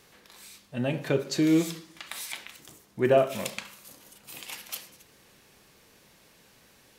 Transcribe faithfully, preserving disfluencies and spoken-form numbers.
and then cut two without, well,